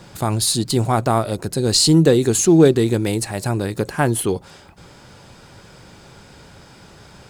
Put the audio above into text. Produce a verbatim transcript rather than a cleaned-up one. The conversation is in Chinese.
方式，进化到呃这个新的一个数位的一个媒材上的一个探索。